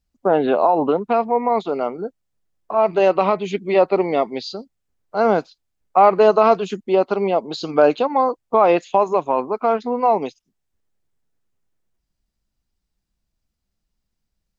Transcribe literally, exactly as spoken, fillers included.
Bence aldığın performans önemli. Arda'ya daha düşük bir yatırım yapmışsın. Evet. Arda'ya daha düşük bir yatırım yapmışsın belki ama gayet fazla fazla karşılığını almışsın.